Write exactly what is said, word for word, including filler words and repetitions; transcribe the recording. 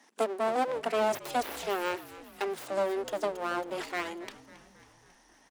The bullet grazed his hair and flew into the wall behind.